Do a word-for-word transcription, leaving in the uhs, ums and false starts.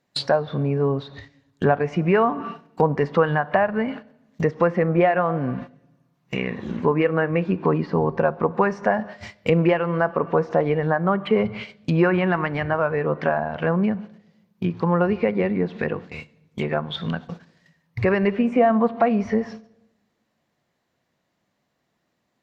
Estados Unidos la recibió, contestó en la tarde, después enviaron, el gobierno de México hizo otra propuesta, enviaron una propuesta ayer en la noche y hoy en la mañana va a haber otra reunión. Y como lo dije ayer, yo espero que llegamos a una cosa que beneficie a ambos países